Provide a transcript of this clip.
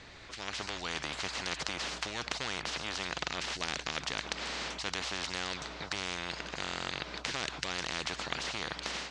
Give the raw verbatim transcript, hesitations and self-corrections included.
reversible way that you can connect these four points using a flat object. So this is now being um, cut by an edge across here.